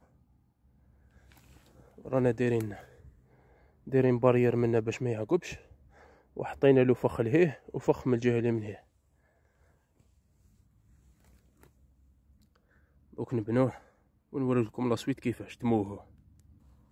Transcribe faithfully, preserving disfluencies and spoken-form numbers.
رانا دايرين دايرين بارير منا باش ما يعقبش، وحطينا له فخ لهيه وفخ من الجهه اللي من هيه. دوك نبنوه ونوري لكم لاسويت كيفاش تموه.